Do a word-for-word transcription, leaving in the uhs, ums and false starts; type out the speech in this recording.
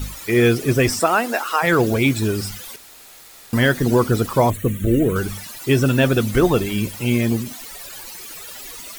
is is a sign that higher wages for American workers across the board is an inevitability, and